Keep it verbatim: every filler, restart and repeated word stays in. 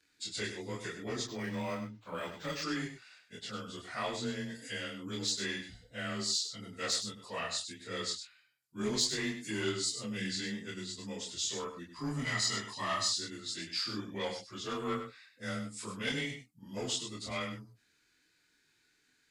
to take a look at what is going on around the country in terms of housing and real estate as an investment class, because real estate is amazing. It is the most historically proven asset class. It is a true wealth preserver. And for many, most of the time,